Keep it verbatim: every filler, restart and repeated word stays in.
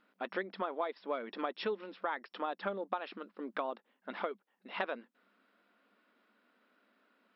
I drink to my wife's woe, to my children's rags, to my eternal banishment from God, and hope, and heaven.